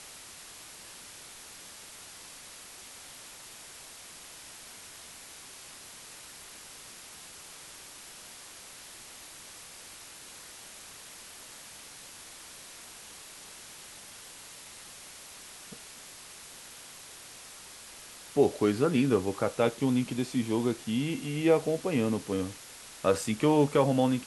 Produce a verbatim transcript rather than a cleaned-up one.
Pô, coisa linda. Eu vou catar aqui um link desse jogo aqui e ir acompanhando, pô. Assim que eu, que eu arrumar um link